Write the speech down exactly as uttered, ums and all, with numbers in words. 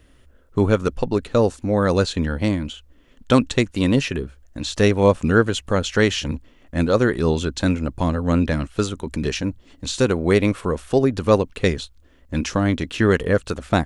who have the public health more or less in your hands, don't take the initiative and stave off nervous prostration and other ills attendant upon a run-down physical condition instead of waiting for a fully developed case and trying to cure it after the fact.